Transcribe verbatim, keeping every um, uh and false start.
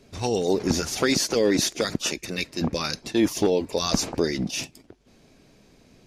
The hall is a three-storey structure connected by a two-floor glass bridge.